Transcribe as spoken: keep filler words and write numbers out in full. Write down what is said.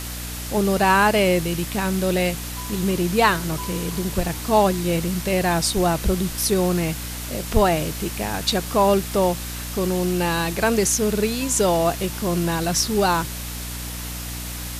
onorare dedicandole il Meridiano, che dunque raccoglie l'intera sua produzione eh, poetica. Ci ha accolto con un grande sorriso e con la sua